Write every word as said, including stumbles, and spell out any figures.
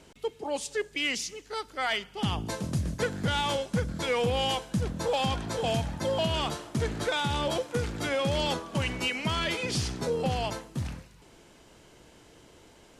Это просто песня какая-то. Какао, какао, ко-ко-ко. Какао, какао, понимаешь, что?